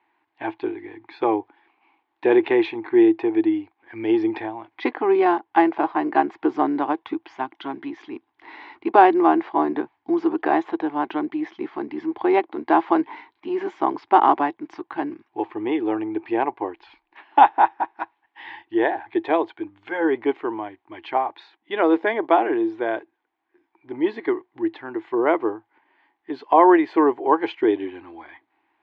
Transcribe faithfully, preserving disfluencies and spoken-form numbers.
after the gig. So, dedication, creativity, amazing talent. Chick Corea, einfach ein ganz besonderer Typ, sagt John Beasley. Die beiden waren Freunde. Umso begeisterter war John Beasley von diesem Projekt und davon, diese Songs bearbeiten zu können. Well, for me, learning the piano parts. Yeah, I could tell it's been very good for my, my chops. You know, the thing about it is that the music of Return to Forever is already sort of orchestrated in a way.